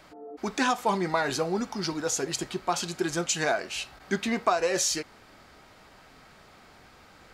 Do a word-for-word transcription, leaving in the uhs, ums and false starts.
O Terraform Mars é o único jogo dessa lista que passa de trezentos reais. E o que me parece